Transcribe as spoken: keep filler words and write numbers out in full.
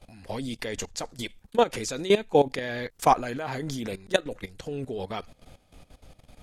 唔可以繼續執業。咁啊，其實呢一個嘅法例咧喺二零一六年通過噶。